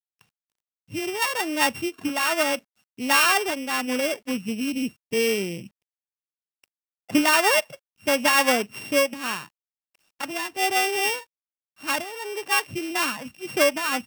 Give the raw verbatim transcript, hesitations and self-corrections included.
हिरव्या रंगाची खुलावट लाल रंगामुळे उजवी दिसते. खुलावट, सजावट, शोभा. अब यहाँ कह रहे हैं हरे रंग का खिलना इसकी शोभा